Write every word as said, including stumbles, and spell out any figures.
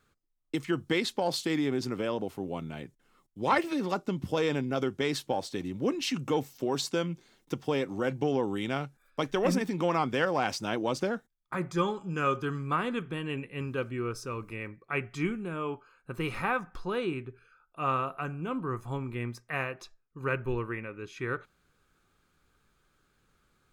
if your baseball stadium isn't available for one night, why do they let them play in another baseball stadium? Wouldn't you go force them to play at Red Bull Arena? Like, there wasn't and, anything going on there last night, was there? I don't know. There might have been an N W S L game. I do know that they have played uh, a number of home games at Red Bull Arena this year.